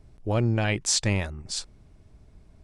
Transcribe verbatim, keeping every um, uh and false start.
One night stands.